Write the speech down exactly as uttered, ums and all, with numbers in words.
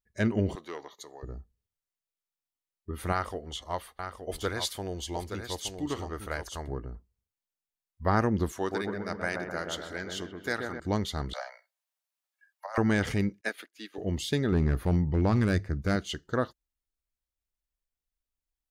en ongeduldig te worden. We vragen ons af of de rest van ons land niet wat spoediger bevrijd kan worden. Waarom de vorderingen nabij de Duitse grens zo tergend langzaam zijn. Waarom er geen effectieve omsingelingen van belangrijke Duitse krachten